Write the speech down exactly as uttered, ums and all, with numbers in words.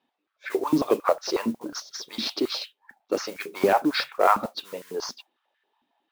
Für unsere Patienten ist es wichtig, dass sie Gebärdensprache zumindest